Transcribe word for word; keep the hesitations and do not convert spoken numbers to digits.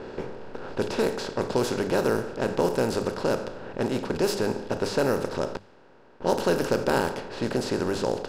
The ticks are closer together at both ends of the clip and equidistant at the center of the clip. I'll play the clip back so you can see the result.